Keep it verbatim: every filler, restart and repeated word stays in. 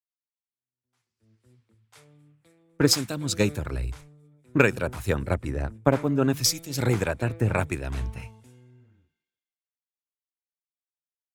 Presentamos Gatorade. Rehidratación rápida para cuando necesites rehidratarte rápidamente.